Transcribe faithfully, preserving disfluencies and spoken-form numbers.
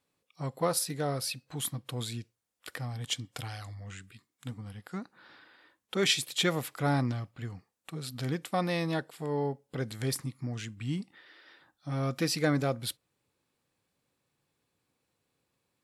ако аз сега си пусна този така наречен трайл, може би да го нарека, той ще изтече в края на април. Тоест, дали това не е някакво предвестник, може би, а, те сега ми дават безплатно.